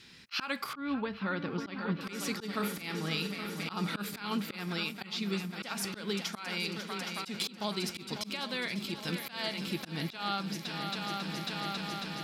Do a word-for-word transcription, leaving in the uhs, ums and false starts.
had a crew with her that was like her, basically her family, um, her found family, and she was desperately trying to keep all these people together and keep them fed and keep them in jobs.